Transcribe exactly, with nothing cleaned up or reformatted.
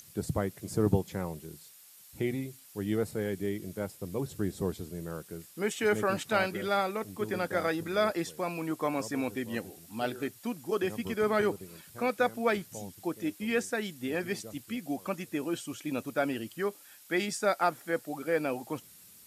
despite considerable challenges. Haiti, where U S A I D invests the most resources in the Americas. Monsieur Feinstein dit là, l'autre côté dans Caraïbes là, espoir moun yo commence monter bien haut, malgré tout gros défi qui devant yo. Quant à pour Haïti, côté U S A I D investi pi gros quantité ressources li dans toute Amérique yo, pays ça a fait progrès dans reconstruction